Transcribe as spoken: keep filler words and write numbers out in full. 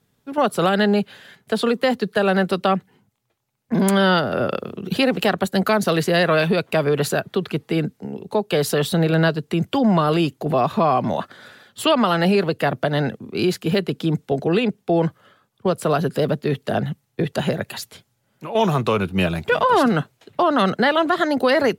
ruotsalainen, niin tässä oli tehty tällainen tota, äh, hirvikärpästen kansallisia eroja hyökkäävyydessä tutkittiin kokeissa, jossa niille näytettiin tummaa liikkuvaa haamua. Suomalainen hirvikärpänen iski heti kimppuun kuin limppuun. Ruotsalaiset eivät yhtään yhtä herkästi. No onhan toi nyt mielenkiintoista. No on, on, on. Näillä on vähän niin kuin eri